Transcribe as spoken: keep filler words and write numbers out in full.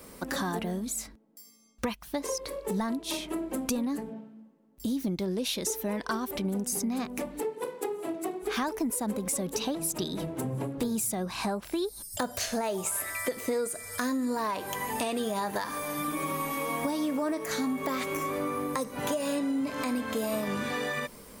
Avocados. Breakfast, lunch, dinner. Even delicious for an afternoon snack. How can something so tasty be so healthy? A place that feels unlike any other. Where you want to come back again and again.